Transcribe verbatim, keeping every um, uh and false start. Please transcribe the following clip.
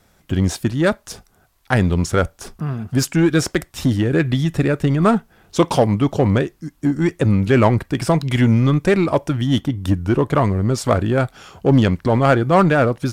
ytringsfrihet, eiendomsrett. Mm. Hvis du respekterer de tre tingene, så kan du komme uendelig langt, ikke sant? Grunnen til at vi ikke gidder å krangle med Sverige om Jämtland og Härjedalen, det er at vi